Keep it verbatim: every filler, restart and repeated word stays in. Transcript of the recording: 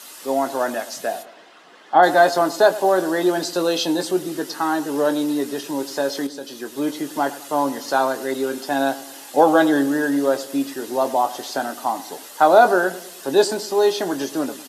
go on to our next step. All right, guys, so on step four, the radio installation, this would be the time to run any additional accessories such as your Bluetooth microphone, your satellite radio antenna, or run your rear U S B to your glove box or center console. However, for this installation, we're just doing a